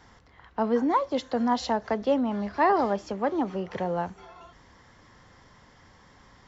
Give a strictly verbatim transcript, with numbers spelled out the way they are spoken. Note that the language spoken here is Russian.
А вы знаете, что наша Академия Михайлова сегодня выиграла?